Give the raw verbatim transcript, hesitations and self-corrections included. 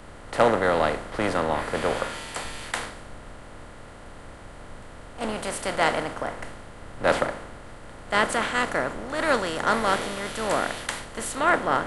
Tell the Vari-Lite, please unlock the door. And you just did that in a click. That's right. That's a hacker literally unlocking your door. The smart lock